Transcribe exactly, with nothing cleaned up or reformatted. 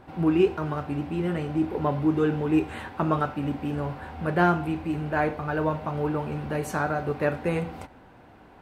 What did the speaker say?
muli ang mga Pilipino, na hindi po mabudol muli ang mga Pilipino. Madam V P Inday, pangalawang Pangulong Inday Sara Duterte,